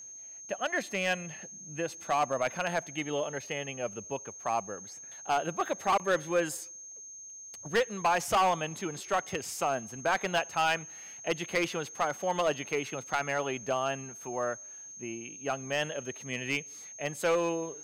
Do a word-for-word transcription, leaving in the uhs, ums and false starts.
To understand this proverb, I kind of have to give you a little understanding of the book of Proverbs. Uh, the book of Proverbs was written by Solomon to instruct his sons. And back in that time, education was formal education was primarily done for the young men of the community. And so